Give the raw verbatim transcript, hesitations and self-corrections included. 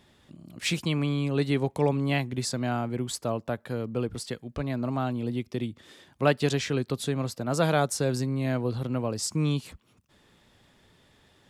Všichni mý lidi okolo mě, když jsem já vyrůstal, tak byli prostě úplně normální lidi, kteří v létě řešili to, co jim roste na zahrádce, v zimě odhrnovali sníh.